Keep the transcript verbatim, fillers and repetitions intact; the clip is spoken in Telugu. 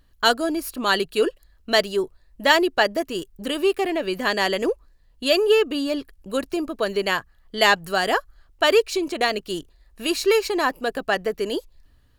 అగోనిస్ట్ మాలిక్యూల్ మరియు దాని పద్ధతి ధృవీకరణ విధానాలను ఎన్ఏబిఎల్ గుర్తింపు పొందిన ల్యాబ్ ద్వారా పరీక్షించడానికి విశ్లేషణాత్మక పద్ధతిని